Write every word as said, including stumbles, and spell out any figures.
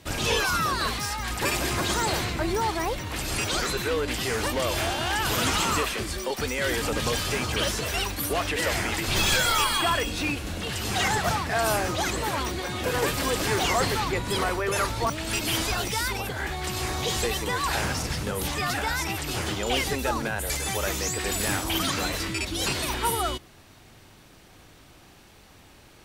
Apollo, are you alright? Visibility here is low. In these conditions, open areas are the most dangerous. Watch yourself, Phoebe. Got it, Chief! Uh, what do I do if your garbage gets in my way when I'm flying? Still got it! Facing your past is no easy task. The only thing that matters is what I make of it now, right? Hello!